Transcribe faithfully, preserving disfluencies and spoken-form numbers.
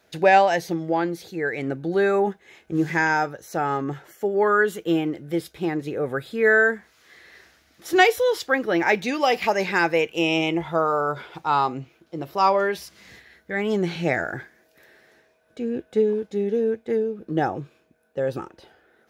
as well as some ones here in the blue. And you have some fours in this pansy over here. It's a nice little sprinkling. I do like how they have it in her, um, in the flowers. Are there any in the hair? Do, do, do, do, do. No, there is not.